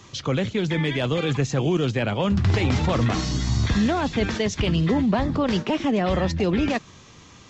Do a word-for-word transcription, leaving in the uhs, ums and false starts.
Los colegios de mediadores de seguros de Aragón te informan. No aceptes que ningún banco ni caja de ahorros te obligue a